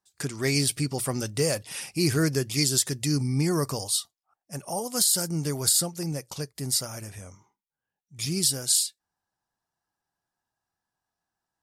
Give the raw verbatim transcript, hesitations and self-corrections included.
could raise people from the dead. He heard that Jesus could do miracles. And all of a sudden, there was something that clicked inside of him. Jesus